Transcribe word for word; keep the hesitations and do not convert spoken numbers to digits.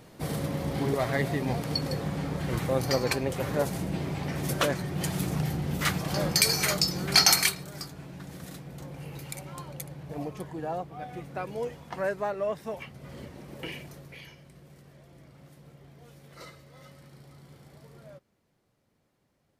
muy bajísimo. Entonces lo que tienen que hacer es tener mucho cuidado porque aquí está muy resbaloso.